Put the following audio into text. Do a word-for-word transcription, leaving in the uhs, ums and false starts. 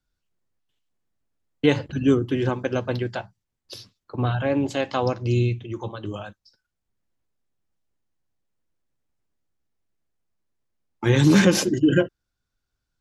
Ya, tujuh tujuh sampai delapan juta. Kemarin saya tawar di tujuh koma dua. Lumayan Mas. Iya.